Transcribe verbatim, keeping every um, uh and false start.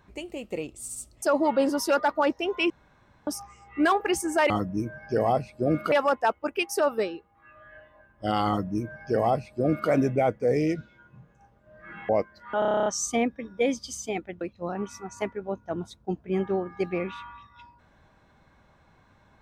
oitenta e três. Seu Rubens, o senhor está com oitenta e três anos, não precisaria... Eu acho que um... ia votar. Por que, que o senhor veio? Ah, eu acho que um candidato aí... voto. Uh, sempre, desde sempre, oito anos, nós sempre votamos, cumprindo o dever